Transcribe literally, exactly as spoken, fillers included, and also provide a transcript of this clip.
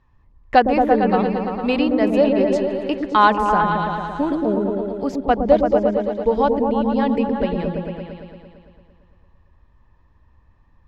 ਕਦੇ ਫਿਲਮਾਂ ਮੇਰੀ ਨਜ਼ਰ ਵਿੱਚ ਇੱਕ ਆਰਟ ਸਨ, ਹੁਣ ਉਹ ਉਸ ਪੱਧਰ ਤੋਂ ਬਹੁਤ ਨੀਵੀਆਂ ਡਿੱਗ ਪਈਆਂ।